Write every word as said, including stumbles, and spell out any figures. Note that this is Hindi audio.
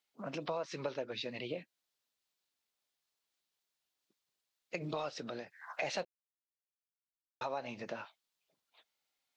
मतलब बहुत सिंपल सा क्वेश्चन है, ठीक है। एक बहुत सिंपल है। ऐसा हवा नहीं देता।